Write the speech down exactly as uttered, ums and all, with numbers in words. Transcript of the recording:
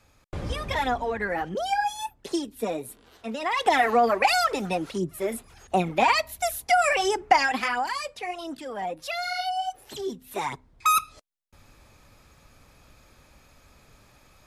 You gotta order a million pizzas, and then I gotta roll around in them pizzas, and that's the story about how I turn into a giant pizza.